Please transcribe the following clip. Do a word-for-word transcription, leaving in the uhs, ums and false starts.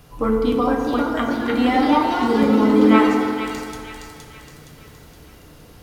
Deportivo fue ampliado y remodelado.